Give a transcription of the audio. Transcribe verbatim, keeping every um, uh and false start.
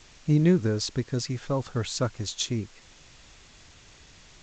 He knew this because he felt her suck his cheek.